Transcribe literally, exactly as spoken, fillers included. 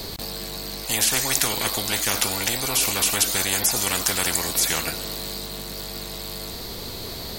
In seguito ha pubblicato un libro sulla sua esperienza durante la rivoluzione.